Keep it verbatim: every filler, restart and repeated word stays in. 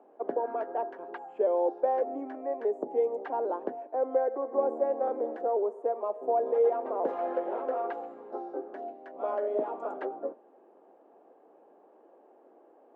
Bomadaka, shall benny in the skin color, and Medo Rosen, I'm in show with Sema Foley, Mariama, Mariama.